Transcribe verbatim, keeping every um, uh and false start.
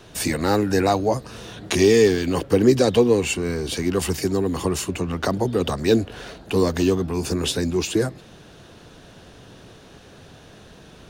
nacional del agua que nos permita a todos eh, seguir ofreciendo los mejores frutos del campo, pero también todo aquello que produce nuestra industria.